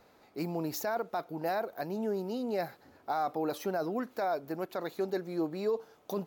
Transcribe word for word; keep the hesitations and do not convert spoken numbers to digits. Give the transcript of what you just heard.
inmunizar, vacunar a niños y niñas, a población adulta de nuestra región del Biobío con